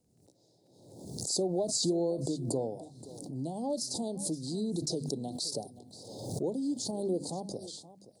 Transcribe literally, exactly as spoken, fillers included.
So what's your big goal? Now it's time for you to take the next step. What are you trying to accomplish?